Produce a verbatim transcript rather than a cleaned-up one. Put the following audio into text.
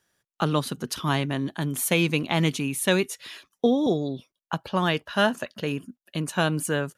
a lot of the time and, and saving energy. So it's all applied perfectly in terms of